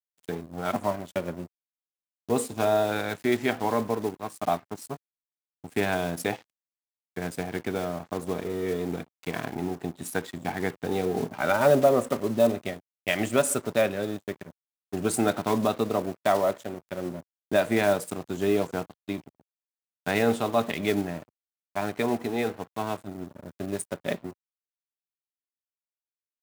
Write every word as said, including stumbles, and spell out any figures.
ويعرفوا واحنا شغالين. بص ففي في حوارات برضو بتأثر على القصة وفيها سحر فيها سحر كده خاص بقى ايه انك يعني ممكن تستكشف في حاجات تانية والعالم بقى مفتوح قدامك يعني يعني مش بس قتال، هي دي الفكرة، مش بس انك هتقعد بقى تضرب وبتاع واكشن والكلام ده، لا فيها استراتيجية وفيها تخطيط، فهي ان شاء الله تعجبنا يعني. فاحنا كده ممكن ايه نحطها في ال- في الليستة بتاعتنا.